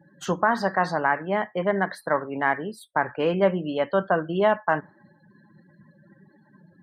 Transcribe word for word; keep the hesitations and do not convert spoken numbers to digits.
Sopars a casa l'àvia eren extraordinaris perquè ella vivia tot el dia pensant